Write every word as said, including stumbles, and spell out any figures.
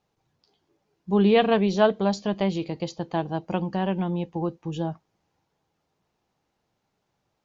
Volia revisar el pla estratègic aquesta tarda, però encara no m'hi he pogut posar.